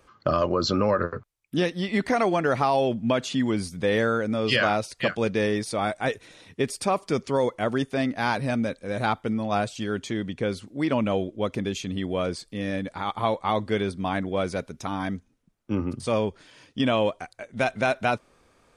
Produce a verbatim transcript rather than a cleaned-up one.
uh, was in order. Yeah, you, you kind of wonder how much he was there in those yeah, last couple yeah. of days. So I, I, it's tough to throw everything at him that, that happened in the last year or two because we don't know what condition he was in, how how, how good his mind was at the time. Mm-hmm. So, you know, that that that